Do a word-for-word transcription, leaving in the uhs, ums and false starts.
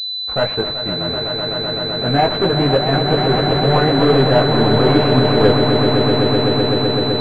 precious to you. And that's going to be the emphasis this morning, really, that relationship